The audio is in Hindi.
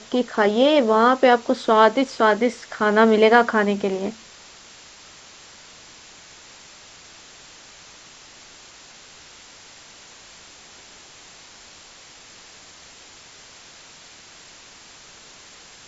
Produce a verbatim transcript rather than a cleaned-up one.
के खाइए, वहां पे आपको स्वादिष्ट स्वादिष्ट खाना मिलेगा खाने के लिए।